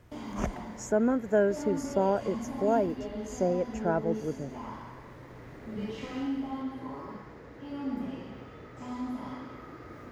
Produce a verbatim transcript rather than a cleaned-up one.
Some of those who saw its flight say it traveled with it. The train bound for Hyundai, Tanzan.